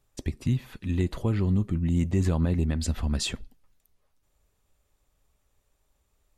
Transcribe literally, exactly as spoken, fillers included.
Respectifs, les trois journaux publient désormais les mêmes informations.